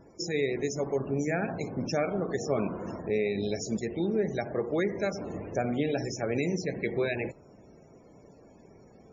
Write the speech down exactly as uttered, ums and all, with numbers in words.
de esa oportunidad, escuchar lo que son eh, las inquietudes, las propuestas, también las desavenencias que puedan existir.